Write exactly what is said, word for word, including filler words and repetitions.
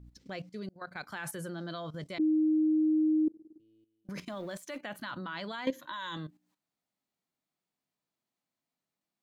like doing workout classes in the middle of the day. Realistic. That's not my life. Um,